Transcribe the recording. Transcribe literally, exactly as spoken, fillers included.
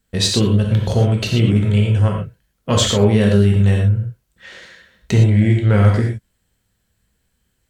Jeg stod med den krumme kniv i den ene hånd og skovhjertet i den anden. Det nye mørke